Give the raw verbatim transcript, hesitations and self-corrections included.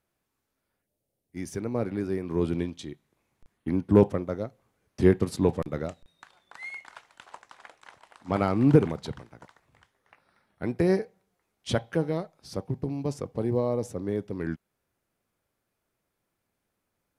ఈ cinema release అయిన రోజు నుంచి ఇంట్లో పండగ, థియేటర్స్లో పండగ, మన అందరి మధ్య పండగ. అంటే చక్కగా సకుటుంబ సపరివార సమేతం